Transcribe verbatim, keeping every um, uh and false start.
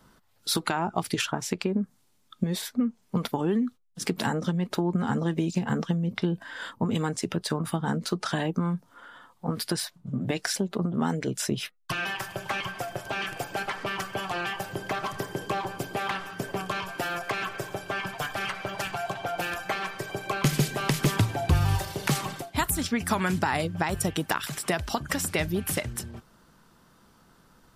sogar auf die Straße gehen müssen und wollen. Es gibt andere Methoden, andere Wege, andere Mittel, um Emanzipation voranzutreiben. Und das wechselt und wandelt sich. Herzlich willkommen bei Weitergedacht, der Podcast der W Z.